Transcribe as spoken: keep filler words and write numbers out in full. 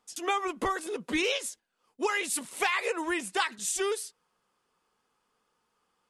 Remember the Birds and the Bees? What are you, some faggot who reads Doctor Seuss?